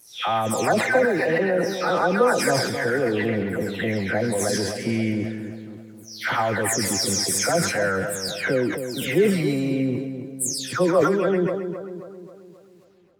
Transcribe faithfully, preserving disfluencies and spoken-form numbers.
Um, Westcott is, and I'm not necessarily leaning Bengal. I just see how there could be some success there. So give me, so, I mean,